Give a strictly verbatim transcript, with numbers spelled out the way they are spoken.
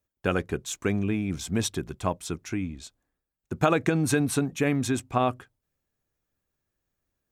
Delicate spring leaves misted the tops of trees. The pelicans in Saint James's Park